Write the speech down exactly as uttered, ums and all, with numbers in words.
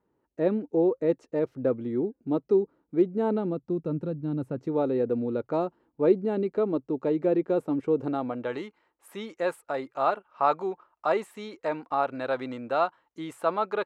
M O H F W ಮತ್ತು ವಿಜ್ಞಾನ ಮತ್ತು ತಂತ್ರಜ್ಞಾನ ಸಚಿವಾಲಯದ ಮೂಲಕ ವೈಜ್ಞಾನಿಕ ಮತ್ತು ಕೈಗಾರಿಕಾ ಸಂಶೋಧನಾ ಮಂಡಳಿ ಸಿ ಎಸ್ ಐ ಆರ್ ಹಾಗೂ ಐ ಸಿ ಎಂ ಆರ್ ನೆರವಿನಿಂದ ಈ ಸಮಗ್ರ